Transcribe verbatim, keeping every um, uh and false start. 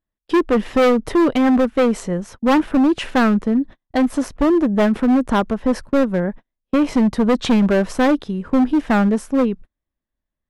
Cupid filled two amber vases, one from each fountain, and suspended them from the top of his quiver, hastened to the chamber of Psyche, whom he found asleep.